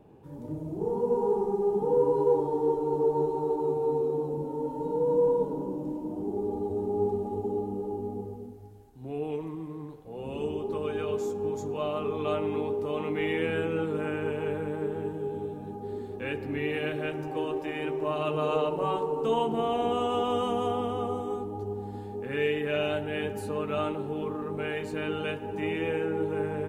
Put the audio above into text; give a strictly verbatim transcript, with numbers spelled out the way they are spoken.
Sodan hurmeiselle tielle